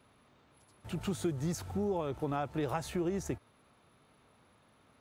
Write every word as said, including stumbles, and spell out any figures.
Tout, tout ce discours qu'on a appelé rassuriste,